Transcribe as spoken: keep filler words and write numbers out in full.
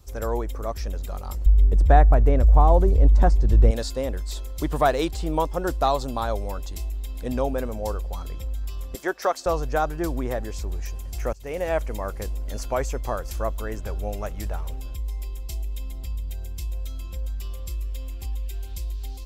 that our O E production is done on. It's backed by Dana quality and tested to Dana standards. We provide eighteen month, one hundred thousand mile warranty and no minimum order quantity. If your truck still has a job to do, we have your solution. Trust Dana Aftermarket and Spicer Parts for upgrades that won't let you down.